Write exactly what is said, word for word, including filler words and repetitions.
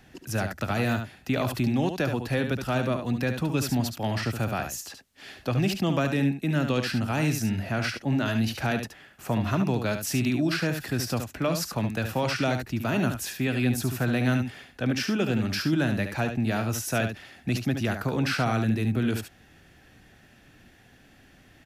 sagt Dreyer, die auf die Not der Hotelbetreiber und der Tourismusbranche verweist. Doch nicht nur bei den innerdeutschen Reisen herrscht Uneinigkeit. Vom Hamburger C D U-Chef Christoph Ploss kommt der Vorschlag, die Weihnachtsferien zu verlängern, damit Schülerinnen und Schüler in der kalten Jahreszeit nicht mit Jacke und Schal in den belüfteten